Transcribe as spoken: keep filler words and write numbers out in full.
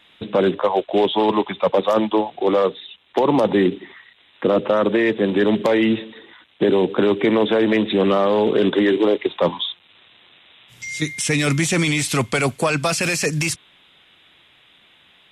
parezca jocoso lo que está pasando o las formas de tratar de defender un país, pero creo que no se ha dimensionado el riesgo en el que estamos. Sí, señor viceministro, pero ¿cuál va a ser ese dispositivo